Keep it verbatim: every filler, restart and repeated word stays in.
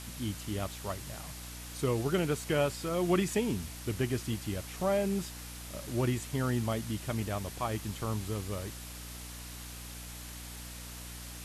E T Fs right now. So we're going to discuss uh, what he's seen, the biggest E T F trends, uh, what he's hearing might be coming down the pike in terms of uh,